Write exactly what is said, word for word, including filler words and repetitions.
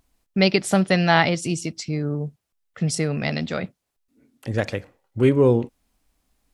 make it something that is easy to consume and enjoy. Exactly. We will